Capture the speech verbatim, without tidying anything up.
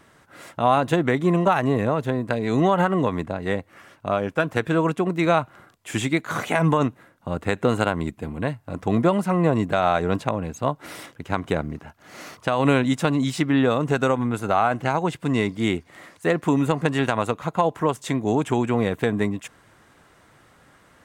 아, 저희 매기는 거 아니에요. 저희 다 응원하는 겁니다. 예. 아, 일단 대표적으로 쫑디가 주식에 크게 한번 어, 됐던 사람이기 때문에 동병상련이다 이런 차원에서 이렇게 함께합니다. 자, 오늘 이천이십일 년 되돌아보면서 나한테 하고 싶은 얘기 셀프 음성 편지를 담아서 카카오 플러스 친구 조우종의 에프엠 댕진